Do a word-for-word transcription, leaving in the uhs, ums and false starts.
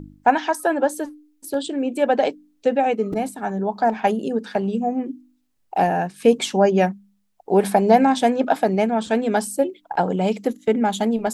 فانا حاسه ان بس السوشيال ميديا بدات تبعد الناس عن الواقع الحقيقي وتخليهم آه فيك شويه. والفنان عشان يبقى فنان وعشان يمثل، او اللي هيكتب فيلم عشان يمثل